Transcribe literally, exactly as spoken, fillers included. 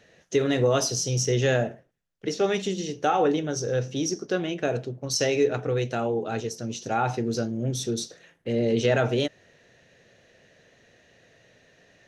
ter um negócio assim, seja principalmente digital ali, mas uh, físico também, cara, tu consegue aproveitar o, a gestão de tráfego, os anúncios, é, gera venda